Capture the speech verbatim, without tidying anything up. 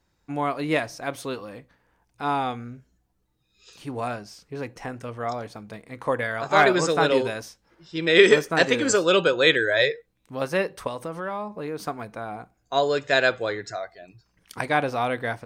More, yes, absolutely. Um, he was. He was like tenth overall or something. And Cordero. I thought All right, it was let's a not little. Do this. He made. I think it this. was a little bit later, right? Was it twelfth overall? Like it was something like that. I'll look that up while you're talking. I got his autograph